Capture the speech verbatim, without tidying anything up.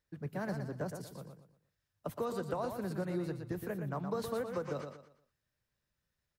mechanism that does this for it. Of course, the dolphin is going to use different numbers for it, but the